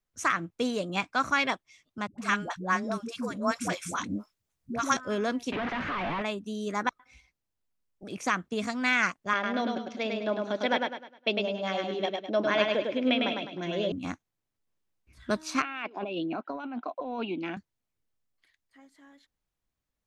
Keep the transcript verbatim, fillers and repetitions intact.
สาม ปี อย่างเงี้ย ก็ค่อยแบบมาทำแบบร้านนมที่คุณอ้วนใฝ่ฝัน ก็ค่อย เออ เริ่มคิดว่าจะขายอะไรดี แล้วแบบ อีก สาม ปีข้างหน้า ร้านนม trend นมเขาจะแบบเป็นยังไง มีแบบนมอะไรเกิดขึ้นใหม่ ๆ อีกไหม อย่างเงี้ย รสชาติ อะไรอย่างเงี้ย ก็ว่ามันก็โออยู่นะ ใช่ ๆ